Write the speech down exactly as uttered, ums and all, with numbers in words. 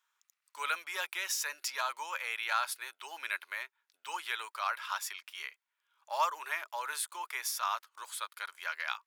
Colombia کے Santiago Arias نے دو minute میں دو یلو کارڈ حاصل کیے اور انہیں اوریزکو کے ساتھ رخصت کر دیا گیا۔